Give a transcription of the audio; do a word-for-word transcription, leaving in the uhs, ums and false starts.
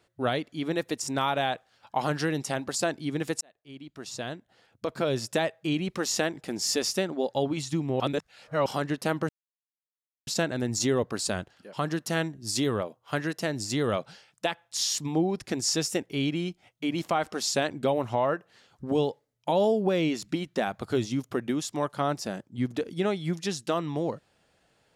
right? Even if it's not at one hundred ten percent, even if it's at eighty percent, because that eighty percent consistent will always do more on the one hundred ten percent and then zero percent. Yep. one hundred ten, zero. one hundred ten, zero. That smooth, consistent eighty, eighty-five percent going hard will always beat that because you've produced more content. You've, you know, you've just done more.